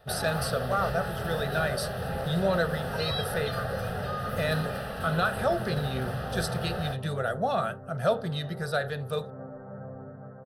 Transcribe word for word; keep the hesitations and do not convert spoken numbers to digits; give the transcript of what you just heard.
sense of, wow, that was really nice. You want to repay the favor. And I'm not helping you just to get you to do what I want. I'm helping you because I've invoked